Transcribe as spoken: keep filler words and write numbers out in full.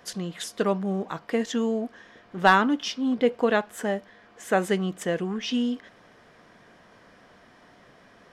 ovocných stromů a keřů, vánoční dekorace, sazenice růží